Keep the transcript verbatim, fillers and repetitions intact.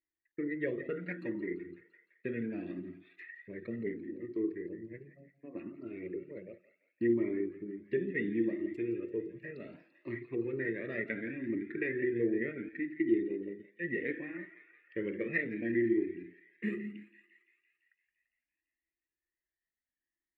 Tôi với nhau cái tính cách công việc, cho nên là về công việc của tôi thì ông thấy nó, nó vẫn là đúng rồi đó. Nhưng mà chính vì như vậy cho nên là tôi cũng thấy là ôi, không có nên ở đây, càng cái mình cứ đang đi lùi á, cái cái gì mà mình nó dễ quá thì mình cảm thấy mình đang đi lùi.